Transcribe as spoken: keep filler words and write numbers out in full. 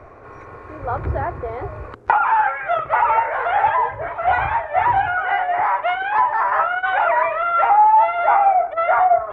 He loves that dance.